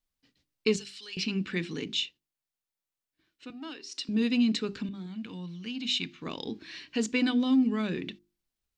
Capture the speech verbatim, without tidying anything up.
is a fleeting privilege. For most, moving into a command or leadership role has been a long road.